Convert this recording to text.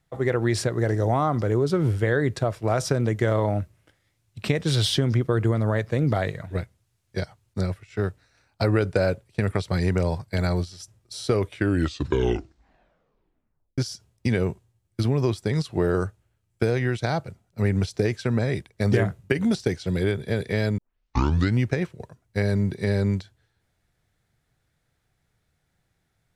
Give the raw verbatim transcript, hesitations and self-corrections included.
we got to reset, we got to go on. But it was a very tough lesson to go, you can't just assume people are doing the right thing by you. Right. Yeah, no, for sure. I read that, came across my email, and I was just so curious about this, you know, is one of those things where failures happen. I mean, mistakes are made, and yeah. big mistakes are made, and, and, and then you pay for them. And, and